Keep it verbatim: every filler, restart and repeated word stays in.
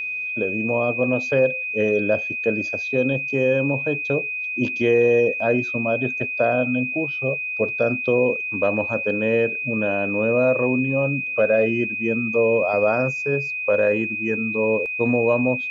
Le dimos a conocer eh, las fiscalizaciones que hemos hecho y que hay sumarios que están en curso. Por tanto, vamos a tener una nueva reunión para ir viendo avances, para ir viendo cómo vamos